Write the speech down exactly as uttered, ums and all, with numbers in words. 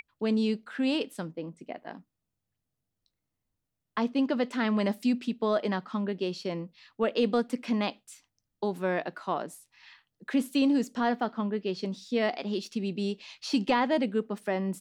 when you create something together. I think of a time when a few people in our congregation were able to connect over a cause. Christine, who's part of our congregation here at H T B B, she gathered a group of friends